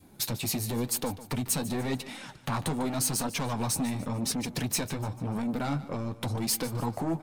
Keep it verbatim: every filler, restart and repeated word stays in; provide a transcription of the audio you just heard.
tisícdeväťstotridsaťdeväť. Táto vojna sa začala vlastne, myslím, že tridsiateho novembra toho istého roku.